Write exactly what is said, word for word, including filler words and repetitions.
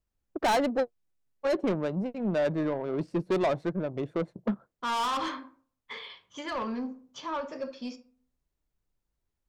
感觉不我也挺文静的这种游戏，所以老师可能没说什么。哦，其实我们跳这个皮